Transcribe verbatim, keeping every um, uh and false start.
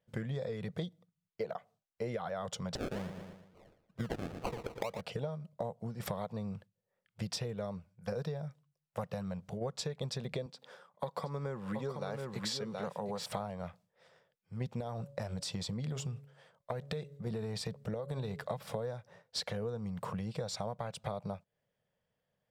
bølge af A D B eller A I-automatisering. Vi går op i kælderen og ud i forretningen. Vi taler om, hvad det er, hvordan man bruger tech intelligent og kommer med real-life eksempler og erfaringer. Mit navn er Mathias Emilussen, og i dag vil jeg læse et blogindlæg op for jer, skrevet af min kollega og samarbejdspartner,